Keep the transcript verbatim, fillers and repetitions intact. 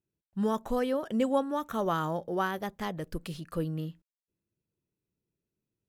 Mwaka ũyũ nĩguo mwaka wao wa gatandatũ kĩhiko-inĩ.